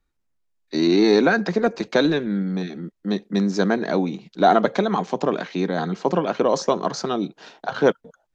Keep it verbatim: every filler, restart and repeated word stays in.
إيه لا، انت كده بتتكلم م- م- من زمان قوي. لا انا بتكلم على الفتره الاخيره، يعني الفتره الاخيره اصلا ارسنال اخر